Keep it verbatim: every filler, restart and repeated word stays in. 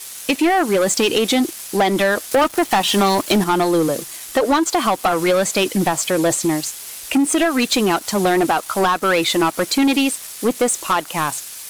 If you're a real estate agent, lender, or professional in Honolulu that wants to help our real estate investor listeners, consider reaching out to learn about collaboration opportunities with this podcast.